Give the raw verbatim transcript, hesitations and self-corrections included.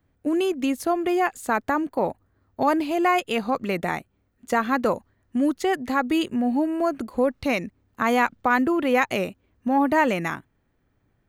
ᱩᱱᱤ ᱫᱤᱥᱚᱢ ᱨᱮᱭᱟᱜ ᱥᱟᱛᱟᱢ ᱠᱚ ᱚᱱᱦᱮᱞᱟᱭ ᱮᱦᱚᱵ ᱞᱮᱫᱟᱭ, ᱡᱟᱦᱟᱸ ᱫᱚ ᱢᱩᱪᱟᱹᱫ ᱫᱷᱟᱹᱵᱤᱡ ᱢᱩᱦᱚᱢᱢᱚᱫᱽ ᱜᱷᱳᱨ ᱴᱷᱮᱱ ᱟᱭᱟᱜ ᱯᱟᱸᱰᱩ ᱨᱮᱭᱟᱜ ᱮ ᱢᱚᱦᱰᱟ ᱞᱮᱱᱟ ᱾